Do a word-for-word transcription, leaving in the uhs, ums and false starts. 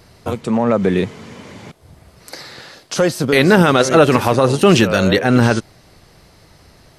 إنها مسألة حساسة جدا لأنها